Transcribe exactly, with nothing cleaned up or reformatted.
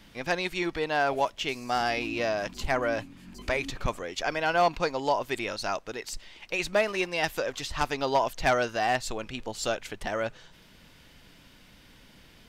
If any of you have been uh, watching my uh, Terra beta coverage, I mean, I know I'm putting a lot of videos out, but it's it's mainly in the effort of just having a lot of Terra there, so when people search for Terra,